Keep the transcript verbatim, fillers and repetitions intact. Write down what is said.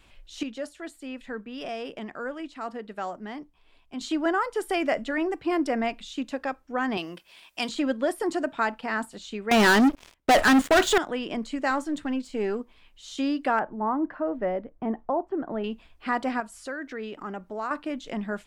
She just received her B A in early childhood development. And she went on to say that during the pandemic, she took up running and she would listen to the podcast as she ran. But unfortunately, in two thousand twenty-two, she got long COVID and ultimately had to have surgery on a blockage in her